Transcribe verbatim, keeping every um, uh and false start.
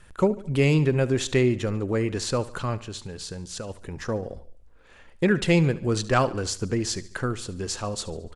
Cope gained another stage on the way to self-consciousness and self-control. Entertainment was doubtless the basic curse of this household.